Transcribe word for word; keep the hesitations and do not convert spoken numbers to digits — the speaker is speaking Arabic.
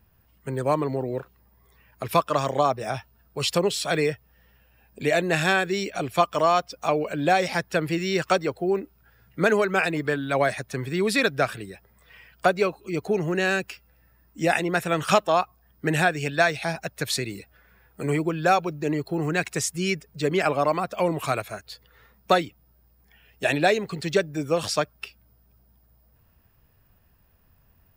من نظام المرور الفقرة الرابعة، وش تنص عليه؟ لأن هذه الفقرات أو اللائحة التنفيذية قد يكون من هو المعني باللوائح التنفيذية؟ وزير الداخلية. قد يكون هناك يعني مثلا خطأ من هذه اللائحة التفسيرية، أنه يقول لابد أن يكون هناك تسديد جميع الغرامات أو المخالفات. طيب يعني لا يمكن تجدد رخصك